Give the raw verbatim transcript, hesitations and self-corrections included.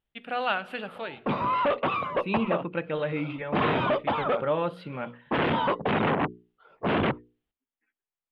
ir pra lá. Você já foi? Sim, já fui pra aquela região que fica próxima.